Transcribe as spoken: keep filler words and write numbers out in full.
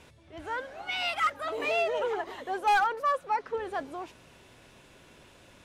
Wir sind mega zufrieden. Das war unfassbar cool. Das hat so